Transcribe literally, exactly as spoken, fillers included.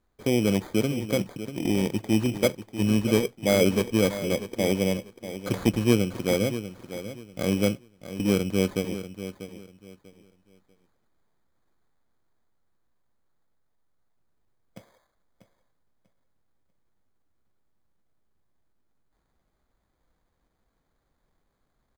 Şey demek istiyorum, zaten e, ikinci kitap birinci de bayağı özetliyor aslında. Ta o zaman kırk sekiz yazılmış galiba. O yüzden biliyorum George Orwell.